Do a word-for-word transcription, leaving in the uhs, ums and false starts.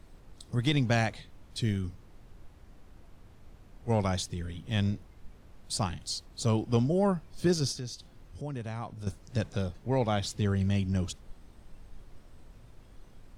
we're getting back to world ice theory and science. So the more physicists pointed out the, that the world ice theory made no sense,